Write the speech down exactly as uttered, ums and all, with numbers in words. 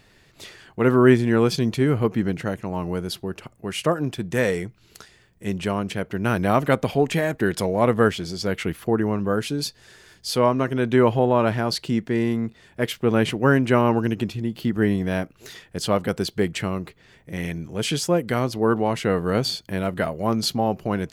Whatever reason you're listening to, I hope you've been tracking along with us. We're t- we're starting today in John chapter nine. Now, I've got the whole chapter. It's a lot of verses. It's actually forty-one verses. So I'm not going to do a whole lot of housekeeping, explanation. We're in John. We're going to continue to keep reading that. And so I've got this big chunk. And let's just let God's word wash over us. And I've got one small point at